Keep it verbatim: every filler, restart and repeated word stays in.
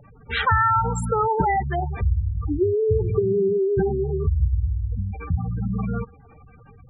howsoever you be.